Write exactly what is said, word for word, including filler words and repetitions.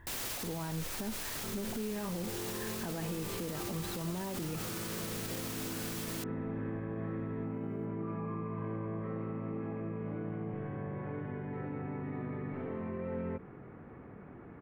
kurwanisa n'okwihaho abaheekera omu Somalia.